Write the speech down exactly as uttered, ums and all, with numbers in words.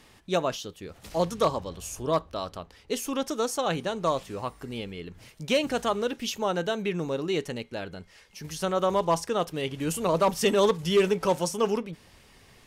yavaşlatıyor. Adı da havalı. Surat dağıtan. E suratı da sahiden dağıtıyor. Hakkını yemeyelim. Gank atanları pişman eden bir numaralı yeteneklerden. Çünkü sen adama baskın atmaya gidiyorsun. Adam seni alıp diğerinin kafasına vurup